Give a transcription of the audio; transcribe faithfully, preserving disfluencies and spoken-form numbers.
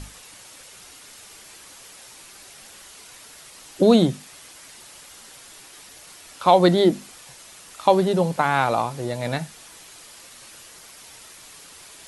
อุ้ยเข้าไปที่เข้าไปที่ดวงตาเหรอหรือยังไงนะ